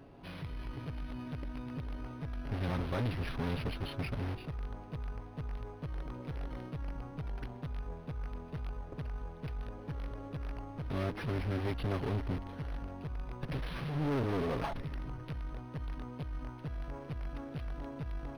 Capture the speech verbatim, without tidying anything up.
Gerade weil ich mich freue, ist das wahrscheinlich. Aber jetzt habe ich meinen Weg hier nach unten.